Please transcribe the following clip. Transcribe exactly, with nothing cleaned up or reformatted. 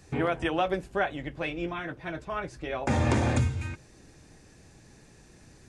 You're at the eleventh fret. You could play an E minor pentatonic scale.